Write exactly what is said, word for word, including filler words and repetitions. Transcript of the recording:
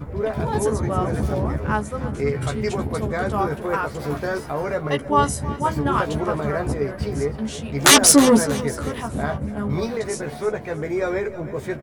was as well for, as the little teacher told the doctor afterwards. It was one notch above her experience, and she absolutely could have found no one to say.